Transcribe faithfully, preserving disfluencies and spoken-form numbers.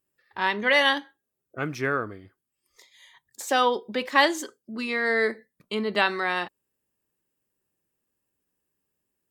I'm Jordana. I'm Jeremy. So, because we're in Adumra,